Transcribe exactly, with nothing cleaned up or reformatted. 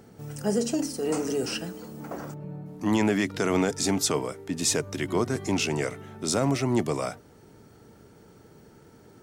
А зачем ты все время врешь, а? Нина Викторовна Земцова, пятьдесят три года, инженер. Замужем не была.